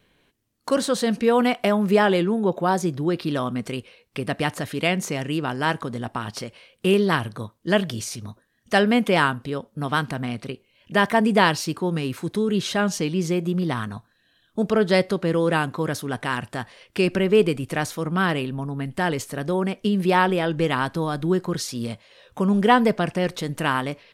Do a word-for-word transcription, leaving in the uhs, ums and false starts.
Corso Sempione è un viale lungo quasi due chilometri che da Piazza Firenze arriva all'Arco della Pace e è largo, larghissimo, talmente ampio, novanta metri, da candidarsi come i futuri Champs-Élysées di Milano. Un progetto per ora ancora sulla carta, che prevede di trasformare il monumentale stradone in viale alberato a due corsie, con un grande parterre centrale